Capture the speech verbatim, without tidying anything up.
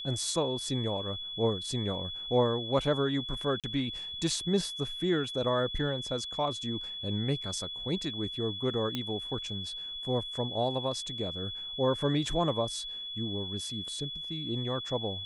And so, Signora, or Signor, or whatever you prefer to be, dismiss the fears that our appearance has caused you, and make us acquainted with your good or evil fortunes, for from all of us together, or from each one of us, you will receive sympathy in your trouble.